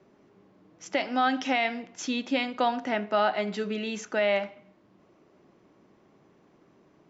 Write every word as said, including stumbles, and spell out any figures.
Stagmont Camp, Qi Tian Gong Temple and Jubilee Square